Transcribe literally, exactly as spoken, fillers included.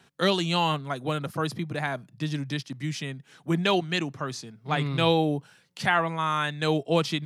early on, like one of the first people to have digital distribution with no middle person, like mm. no Caroline, no Orchard,